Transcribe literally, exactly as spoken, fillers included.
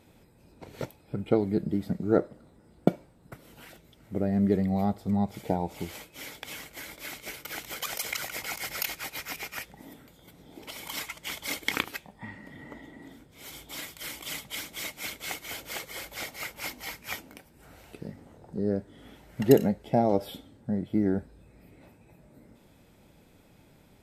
Having trouble getting decent grip. But I am getting lots and lots of calluses. Okay, yeah, I'm getting a callus right here.